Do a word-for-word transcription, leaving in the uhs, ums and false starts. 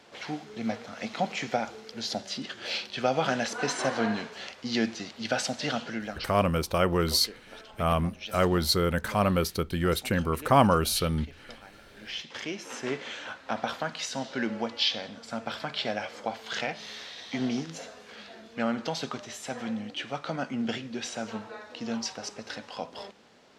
tous les matins. Et quand tu vas le sentir, tu vas avoir un aspect savonneux, iodé. Il va sentir un peu le linge. Economist, I was, um, I was an economist at the U S Chamber of Commerce, and le chypré, c'est un parfum qui sent un peu le bois de chêne. C'est un parfum qui est à la fois frais, humide, mais en même temps ce côté savonneux. Tu vois, comme une brique de savon qui donne cet aspect très propre.